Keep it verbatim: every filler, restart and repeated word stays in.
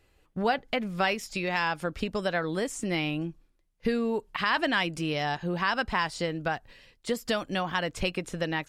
What advice do you have for people that are listening who have an idea, who have a passion, but just don't know how to take it to the next